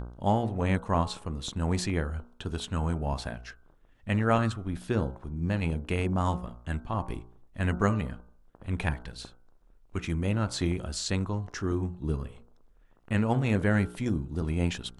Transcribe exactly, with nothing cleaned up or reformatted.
all the way across from the snowy Sierra to the snowy Wasatch, and your eyes will be filled with many a gay malva and poppy and abronia and cactus, but you may not see a single true lily, and only a very few liliaceous plants.